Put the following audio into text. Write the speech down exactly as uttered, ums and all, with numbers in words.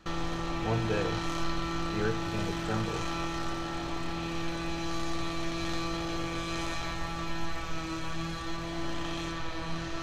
One day, the earth began to tremble.